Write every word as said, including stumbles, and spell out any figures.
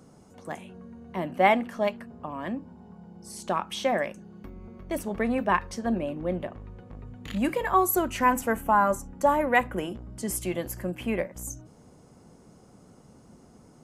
play, and then click on Stop Sharing. This will bring you back to the main window. You can also transfer files directly to students' computers.